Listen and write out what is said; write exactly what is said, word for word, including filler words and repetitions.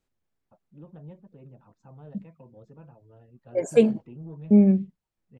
lúc năm nhất các tụi em nhập học xong á là các câu lạc bộ sẽ bắt đầu gọi là Tuyển sắp sinh. xếp tuyển quân ấy, Ừ. thì